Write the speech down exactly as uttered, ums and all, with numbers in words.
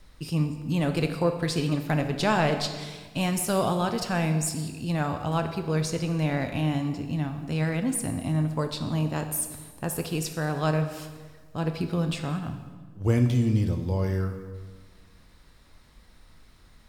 you can, you know, get a court proceeding in front of a judge. And so a lot of times, you know, a lot of people are sitting there and, you know, they are innocent. And unfortunately, that's that's the case for a lot of a lot of people in Toronto. When do you need a lawyer?